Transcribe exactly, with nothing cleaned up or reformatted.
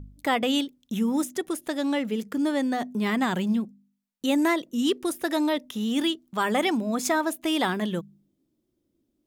കടയിൽ യൂസ്ഡ് പുസ്തകങ്ങൾ വിൽക്കുന്നുവെന്ന് ഞാൻ അറിഞ്ഞു. എന്നാൽ ഈ പുസ്തകങ്ങൾ കീറി വളരെ മോശാവസ്ഥയിലാണല്ലോ.